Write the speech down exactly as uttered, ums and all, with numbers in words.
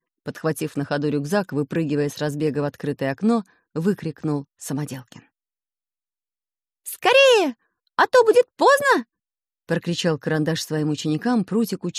Подхватив на ходу рюкзак, выпрыгивая с разбега в открытое окно, выкрикнул Самоделкин. «Скорее, а то будет поздно!» — прокричал Карандаш своим ученикам, прутик учитель.